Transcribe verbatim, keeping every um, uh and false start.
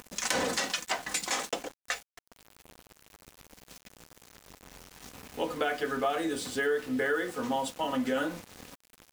Welcome back, everybody. This is Eric and Barry from Moss Pawn and Gun.